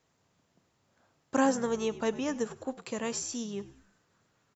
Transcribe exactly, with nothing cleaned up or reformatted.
празднование победы в кубке россии